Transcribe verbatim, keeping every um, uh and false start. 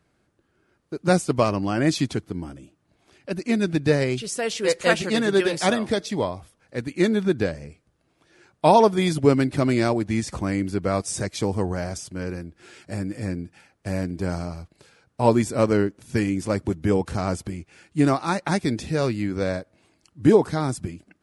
That's the bottom line. And she took the money. At the end of the day, she says she was pressured into doing so. I didn't cut you off. At the end of the day, all of these women coming out with these claims about sexual harassment and and and and uh, all these other things, like with Bill Cosby. You know, I, I can tell you that Bill Cosby